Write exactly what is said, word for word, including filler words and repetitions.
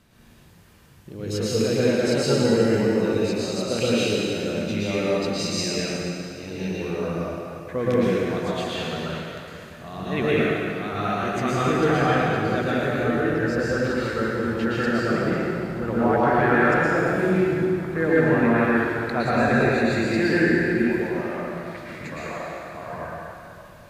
因为首先在生活的 especially uh, G R T C M in your uh, program sponsorship. Um, anyway, uh, it's on the third time. We've got that covered. There's a service for insurance company. We're going to walk around. It's a few fairly minor cosmetic issues here.